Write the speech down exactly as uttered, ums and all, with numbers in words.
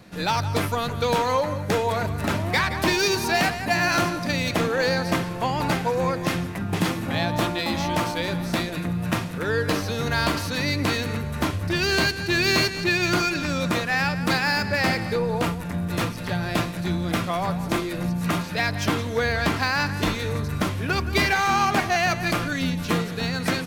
Lock the front door, oh boy. Got to sit down, take a rest on the porch. Imagination sets in. Pretty soon I'm singing. Do, do, do, looking out my back door. This giant doing cartwheels, statue wearing high heels. Look at all the happy creatures dancing